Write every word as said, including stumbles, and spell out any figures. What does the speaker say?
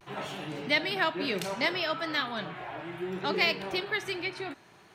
Let me help you. Let me open that one. Okay, Team Christine, get you a